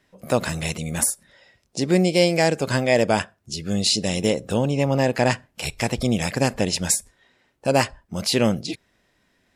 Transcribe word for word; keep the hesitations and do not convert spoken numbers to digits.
と考えてみます。自分に原因があると考えれば、自分次第でどうにでもなるから結果的に楽だったりします。ただ、もちろん、